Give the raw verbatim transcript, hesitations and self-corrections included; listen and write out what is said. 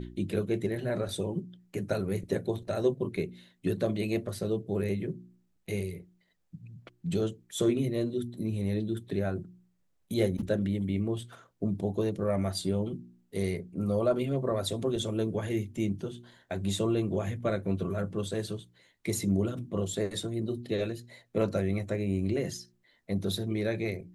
Y creo que tienes la razón, que tal vez te ha costado porque yo también he pasado por ello. Eh, yo soy ingeniero, indust- ingeniero industrial y allí también vimos un poco de programación, eh, no la misma programación porque son lenguajes distintos. Aquí son lenguajes para controlar procesos que simulan procesos industriales, pero también están en inglés. Entonces, mira que